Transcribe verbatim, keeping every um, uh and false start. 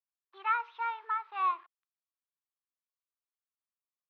いらっしゃいませ。